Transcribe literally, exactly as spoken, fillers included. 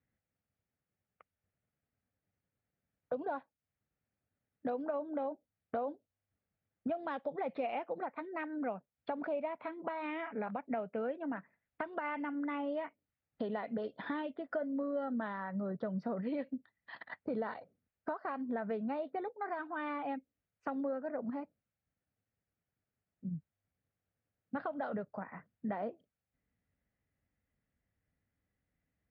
Đúng rồi. Đúng, đúng, đúng, đúng. Nhưng mà cũng là trễ, cũng là tháng năm rồi, trong khi đó tháng ba á là bắt đầu tưới, nhưng mà tháng ba năm nay á thì lại bị hai cái cơn mưa mà người trồng sầu riêng thì lại khó khăn, là vì ngay cái lúc nó ra hoa em, xong mưa cái rụng hết. Ừm. Nó không đậu được quả, đấy.